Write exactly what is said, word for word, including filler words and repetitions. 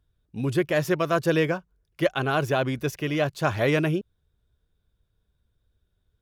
مجھے کیسے پتہ چلے گا کہ انار ذیابیطس کے لیے اچھا ہے یا نہیں؟